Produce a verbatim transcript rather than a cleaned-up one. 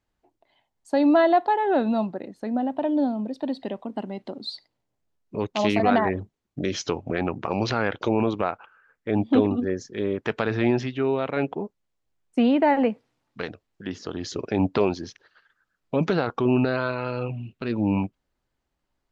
Soy mala para los nombres, soy mala para los nombres, pero espero acordarme de todos. Ok, Vamos a ganar. vale, listo. Bueno, vamos a ver cómo nos va. Entonces, eh, ¿te parece bien si yo arranco? Sí, dale. Bueno, listo, listo. Entonces, voy a empezar con una pregunta